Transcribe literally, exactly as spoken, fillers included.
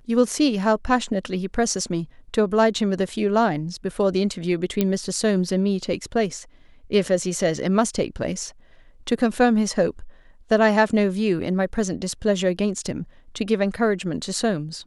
You will see how passionately he presses me to oblige him with a few lines before the interview between Mister Solmes and me takes place, if, as he says, it must take place, to confirm his hope that I have no view in my present displeasure against him to give encouragement to Solmes.